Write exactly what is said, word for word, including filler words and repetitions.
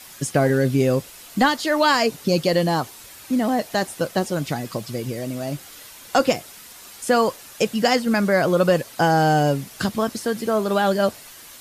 the starter review. Not sure why. Can't get enough. You know what? That's the, that's what I'm trying to cultivate here anyway. Okay. So if you guys remember a little bit, a uh, couple episodes ago, a little while ago,